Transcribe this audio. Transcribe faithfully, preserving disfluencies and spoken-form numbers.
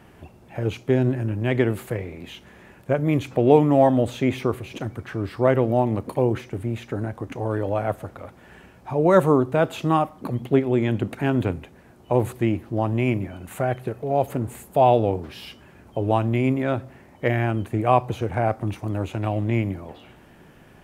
has been in a negative phase. That means below normal sea surface temperatures right along the coast of eastern equatorial Africa. However, that's not completely independent of the La Nina. In fact, it often follows a La Nina, and the opposite happens when there's an El Nino.